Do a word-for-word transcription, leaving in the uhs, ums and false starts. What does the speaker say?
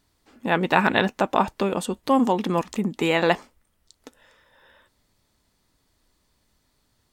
ja mitä hänelle tapahtui osuttuaan Voldemortin tielle.